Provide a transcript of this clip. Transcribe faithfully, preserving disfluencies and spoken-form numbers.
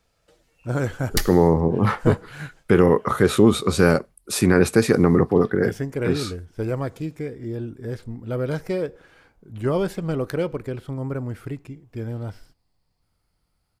Es como, pero Jesús, o sea, sin anestesia, no me lo puedo creer. Es Es, increíble. Se llama Quique y él es... La verdad es que yo a veces me lo creo porque él es un hombre muy friki. Tiene unas